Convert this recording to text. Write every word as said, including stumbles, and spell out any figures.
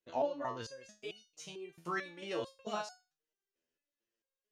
all of our listeners eighteen free meals plus